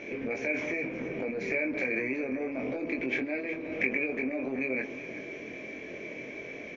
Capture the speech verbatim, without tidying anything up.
basarse cuando se han transgredido normas constitucionales, que creo que no ha ocurrido en este